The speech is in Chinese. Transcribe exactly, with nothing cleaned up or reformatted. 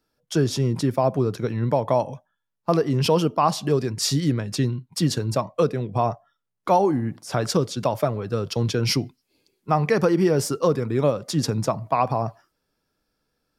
最新一季发布的这个营运报告，它的营收是 八十六点七亿美金，季成长 百分之二点五， 高于财测指导范围的中间数。Non-GAAP E P S 二点零二， 季成长 百分之八。